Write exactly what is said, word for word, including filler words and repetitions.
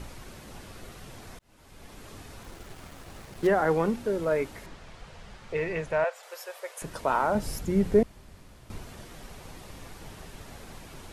Yeah, I wonder, like, is that specific to class, do you think?